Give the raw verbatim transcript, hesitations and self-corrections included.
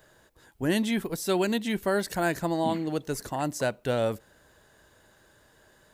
When did you, so when did you first kind of come along with this concept of